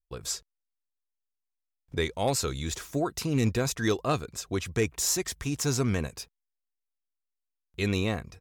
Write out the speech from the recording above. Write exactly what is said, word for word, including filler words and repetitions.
olives. They also used fourteen industrial ovens which baked six pizzas a minute. In the end,